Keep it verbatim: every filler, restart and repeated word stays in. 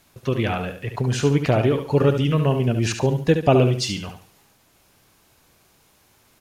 e come suo vicario Corradino nomina Visconte Pallavicino.